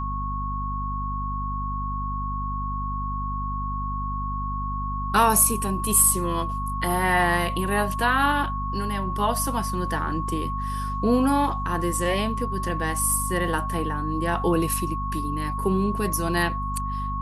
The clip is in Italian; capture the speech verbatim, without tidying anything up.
Oh sì, tantissimo. Eh, in realtà non è un posto, ma sono tanti. Uno, ad esempio, potrebbe essere la Thailandia o le Filippine, comunque zone